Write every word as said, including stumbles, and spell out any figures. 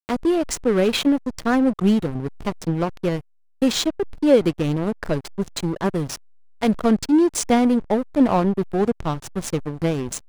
At the expiration of the time agreed on with Captain Lockyer, their ship appeared again on a coast with two others, and continued standing off and on before the pass for several days.